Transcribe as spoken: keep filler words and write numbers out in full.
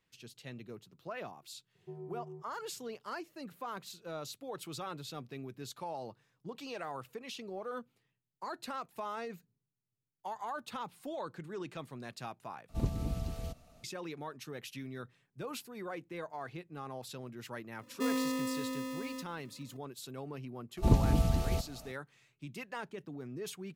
just tend to go to the playoffs. Well, honestly, I think Fox uh, Sports was onto something with this call. Looking at our finishing order, our top five, our, our top four could really come from that top five. Elliott, Martin Truex Junior Those three right there are hitting on all cylinders right now. Truex is consistent. Three times he's won at Sonoma. He won two of the last three races there. He did not get the win this week.